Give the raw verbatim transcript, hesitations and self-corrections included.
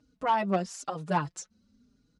deprive us of that.